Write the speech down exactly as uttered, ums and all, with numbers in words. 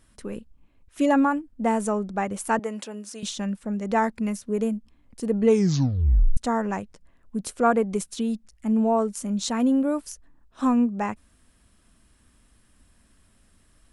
way. Philemon, dazzled by the sudden transition from the darkness within to the blazing starlight, which flooded the street and walls and shining roofs, hung back